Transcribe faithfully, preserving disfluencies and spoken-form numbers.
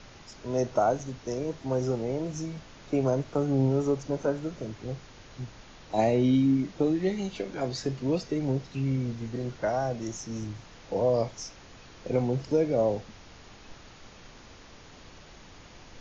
metade do tempo, mais ou menos, e queimando com as meninas outras metade do tempo, né? Aí, todo dia a gente jogava. Eu sempre gostei muito de, de brincar desses esportes. Era muito legal.